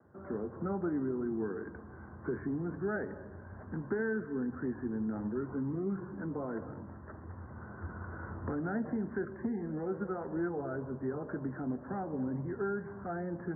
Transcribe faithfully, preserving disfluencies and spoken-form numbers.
Nobody really worried. Fishing was great, and bears were increasing in numbers, and moose and bison. By nineteen fifteen, Roosevelt realized that the elk had become a problem, and he urged scientific